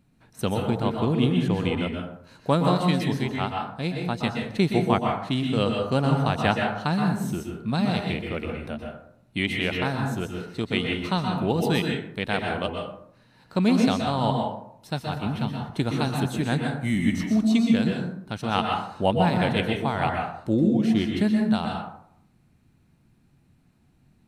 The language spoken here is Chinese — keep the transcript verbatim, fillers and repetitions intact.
怎么会到格林手里呢？官方迅速追查，哎，发现这幅画是一个荷兰画家汉斯卖给格林的。于是汉斯就被以叛国罪被逮捕了。可没想到，在法庭上，这个汉斯居然语出惊人。他说啊，我卖的这幅画啊，不是真的。